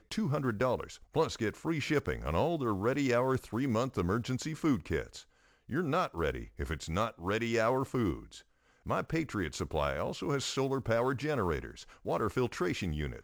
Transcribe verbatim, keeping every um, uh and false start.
two hundred dollars, plus get free shipping on all their Ready Hour three-month emergency food kits. You're not ready if it's not Ready Hour Foods. My Patriot Supply also has solar power generators, water filtration units,